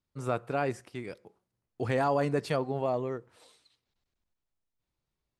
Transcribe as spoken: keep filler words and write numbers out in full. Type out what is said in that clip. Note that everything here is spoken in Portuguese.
anos atrás, que o real ainda tinha algum valor.